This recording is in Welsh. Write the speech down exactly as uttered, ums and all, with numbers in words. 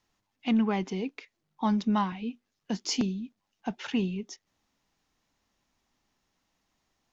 enwedig, ond mai, y tŷ, y pryd.